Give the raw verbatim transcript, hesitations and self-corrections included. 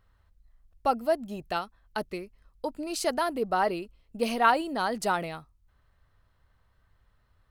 ਭਗਵਦ ਗੀਤਾ ਅਤੇ ਉਪਨਿਸ਼ਦਾਂ ਦੇ ਬਾਰੇ ਗਹਿਰਾਈ ਨਾਲ ਜਾਣਿਆ।